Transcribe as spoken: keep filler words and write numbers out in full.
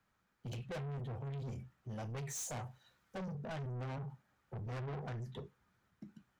Il permet de relier la Mexa Pampalina au Bajo Alto.